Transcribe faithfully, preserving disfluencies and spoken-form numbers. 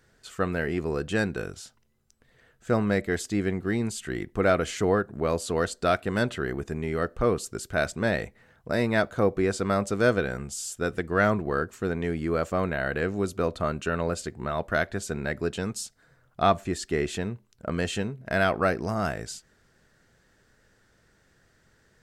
from their evil agendas. Filmmaker Stephen Greenstreet put out a short, well-sourced documentary with the New York Post this past May, laying out copious amounts of evidence that the groundwork for the new U F O narrative was built on journalistic malpractice and negligence, obfuscation, omission, and outright lies.